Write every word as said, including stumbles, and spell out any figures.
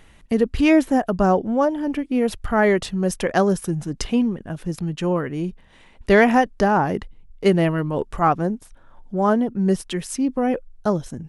It appears that about one hundred years prior to Mister Ellison's attainment of his majority, there had died, in a remote province, one Mister Seabright Ellison.